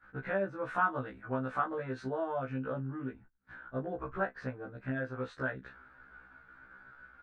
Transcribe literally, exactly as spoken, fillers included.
The cares of a family, when the family is large and unruly, are more perplexing than the cares of a state.